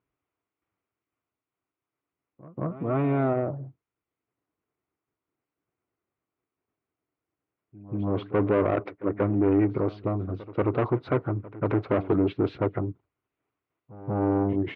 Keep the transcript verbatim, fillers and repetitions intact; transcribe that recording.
معايا المواصلات بقى، قعدت مكان بعيد أصلا هتضطر تاخد سكن، هتدفع فلوس للسكن ومش